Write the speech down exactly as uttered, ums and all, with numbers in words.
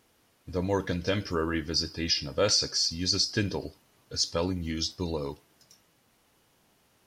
The more contemporary Visitation of Essex uses Tyndall, a spelling used below.